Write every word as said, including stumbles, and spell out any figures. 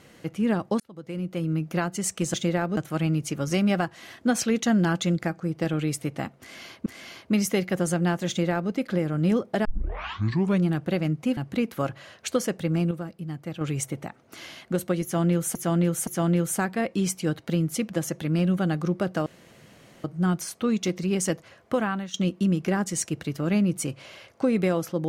Третира ослободените имиграцијски затвореници во земјава на сличен начин како и терористите. Министерката за внатрешни работи Клер О'Нил разжирување на превентивна притвор што се применува и на терористите. Господица О'Нил О'Нил сака истиот принцип да се применува на групата од над сто и четириесет поранешни имиграцијски притвореници кои беа ослободени